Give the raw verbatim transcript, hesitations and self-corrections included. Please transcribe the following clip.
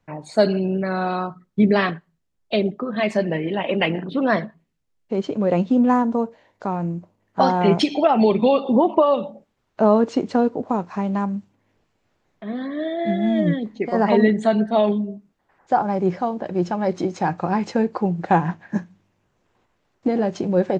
À, sân uh, Him Lam, em cứ hai sân đấy là em đánh suốt ngày. Thế chị mới đánh Him Lam thôi. Còn Ơ thế à, chị cũng là một go- golfer ờ, chị chơi cũng khoảng hai năm. à? Ừ. Chị Thế có là hay hôm lên sân không? dạo này thì không, tại vì trong này chị chả có ai chơi cùng cả. Nên là chị mới phải